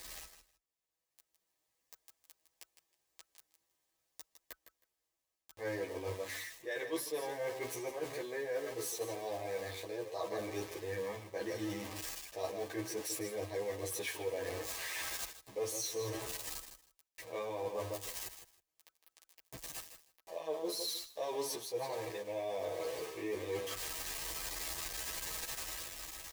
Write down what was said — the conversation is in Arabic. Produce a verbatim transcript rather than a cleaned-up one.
هايل والله ده. يعني بص انا كنت زمان كان ليا انا، بس انا يعني حاليا تعبان جدا يعني، بقالي بتاع ممكن ست سنين ولا حاجه ما لمستش كوره يعني. بس اه والله. اه بص اه بص بصراحه يعني انا يعني